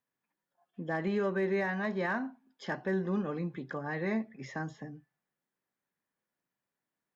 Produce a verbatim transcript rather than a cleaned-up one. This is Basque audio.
Dario bere anaia txapeldun olinpikoa ere izan zen.